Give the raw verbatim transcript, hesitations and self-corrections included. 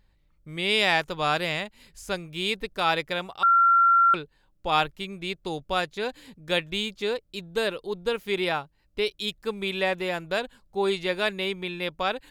में ऐतबारें संगीत कार्यक्रम आह्‌ले पार्किंग दी तोपा च गड्डी च इद्धर-उद्धर फिरेआ ते इक मीलै दे अंदर कोई जगह नेईं मिलने पर